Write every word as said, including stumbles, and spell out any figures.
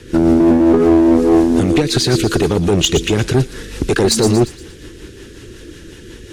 În piață se află câteva bănci de piatră pe care stau mulți